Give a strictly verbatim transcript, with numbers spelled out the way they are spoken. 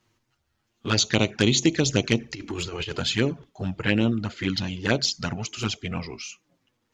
Les característiques d'aquest tipus de vegetació comprenen de fils aïllats d'arbustos espinosos.